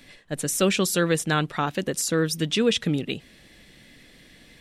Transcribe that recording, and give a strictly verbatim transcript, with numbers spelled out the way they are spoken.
That's a social service nonprofit that serves the Jewish community.